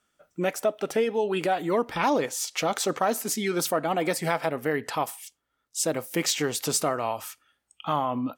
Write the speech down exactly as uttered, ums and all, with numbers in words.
Next up the table, we got your Palace. Chuck, surprised to see you this far down. I guess you have had a very tough set of fixtures to start off. Um,